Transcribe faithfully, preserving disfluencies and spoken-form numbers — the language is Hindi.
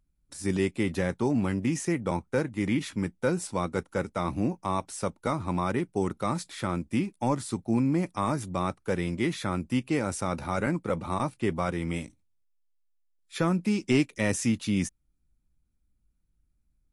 जिले के जैतो मंडी से डॉक्टर गिरीश मित्तल स्वागत करता हूं आप सबका हमारे पॉडकास्ट शांति और सुकून में। आज बात करेंगे शांति के असाधारण प्रभाव के बारे में। शांति एक ऐसी चीज